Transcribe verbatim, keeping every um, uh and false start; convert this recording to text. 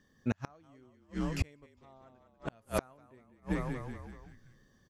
and how you came upon uh, founding